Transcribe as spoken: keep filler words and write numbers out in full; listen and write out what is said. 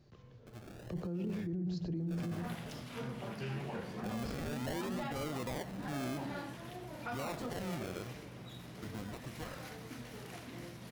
Покажи фильм «Стрим».